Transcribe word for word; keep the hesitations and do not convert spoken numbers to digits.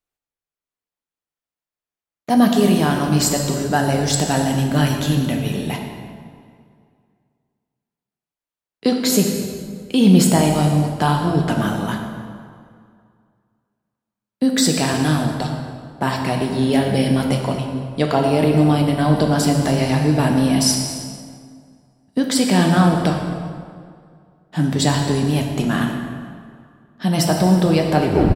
Tämä kirja on omistettu hyvälle ystävälleni Guy Kinderille. Yksi. Ihmistä ei voi muuttaa huutamalla. Yksikään auto, pähkäili J L B Matekoni, joka oli erinomainen automasentaja ja hyvä mies. Yksikään auto. Hän pysähtyi miettimään. Hänestä tuntui, että oli